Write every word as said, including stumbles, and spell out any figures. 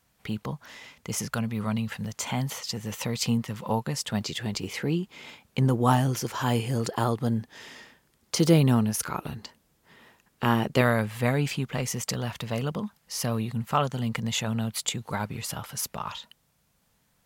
people. This is going to be running from the tenth to the thirteenth of August twenty twenty-three in the wilds of High-Hilled Alban, today known as Scotland. Uh, there are very few places still left available, so you can follow the link in the show notes to grab yourself a spot.